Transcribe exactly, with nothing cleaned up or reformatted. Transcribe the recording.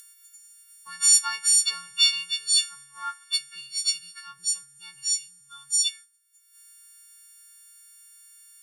When Spike's stone changes from rock to beast, he becomes a menacing monster.